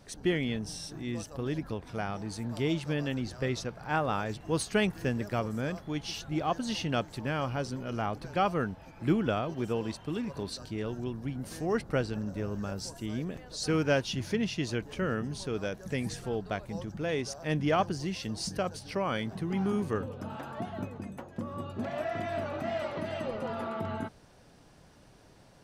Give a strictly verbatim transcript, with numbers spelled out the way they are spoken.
Experience, his political clout, his engagement and his base of allies will strengthen the government, which the opposition up to now hasn't allowed to govern. Lula, with all his political skill, will reinforce President Dilma's team so that she finishes her term, so that things fall back into place and the opposition stops trying to remove her.